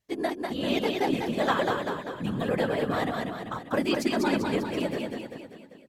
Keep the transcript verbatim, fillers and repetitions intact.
നിങ്ങളുടെ വരുമാനം അപ്രതീക്ഷിതമായി